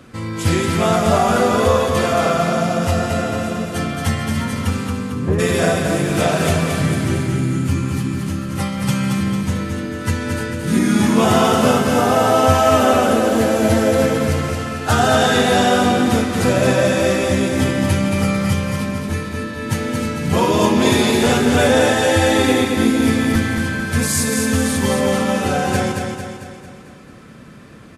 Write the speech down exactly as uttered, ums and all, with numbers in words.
Change my heart, oh God. May I be like you. You are the potter, I am the clay. Mold me and make me. This is what